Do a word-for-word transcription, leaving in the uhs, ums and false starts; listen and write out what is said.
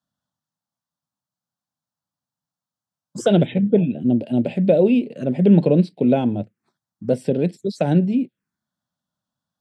بُص أنا باحب ال أنا ب أنا باحب أوي أنا باحب المكرونات كلّها عامةً، بس الred sauce عندي